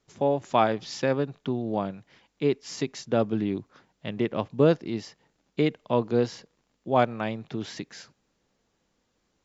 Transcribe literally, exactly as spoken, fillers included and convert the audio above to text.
four five seven two one eight six W and date of birth is eight August one nine two six